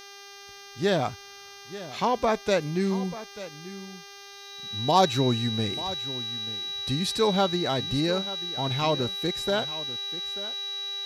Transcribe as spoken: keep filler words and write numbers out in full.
Yeah. Yeah. How about that new How about that new module you made? Module you made. Do you still have the idea, have the idea on how to fix that? On how to fix that?